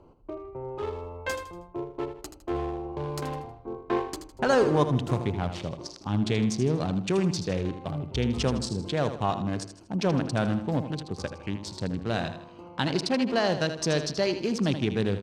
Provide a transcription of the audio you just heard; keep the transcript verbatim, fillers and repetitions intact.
Hello and welcome to Coffee House Shots. I'm James Heal. I'm joined today by James Johnson of Jail Partners and John McTernan, former political secretary to Tony Blair. And it is Tony Blair that uh, today is making a bit of